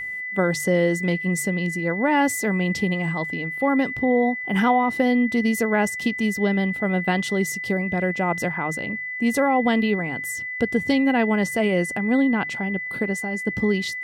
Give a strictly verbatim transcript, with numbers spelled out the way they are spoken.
versus making some easy arrests or maintaining a healthy informant pool? And how often do these arrests keep these women from eventually securing better jobs or housing? These are all Wendy rants. But the thing that I want to say is I'm really not trying to criticize the police